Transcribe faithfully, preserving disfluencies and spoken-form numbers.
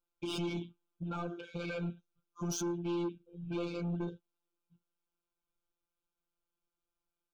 He not him who should be blamed.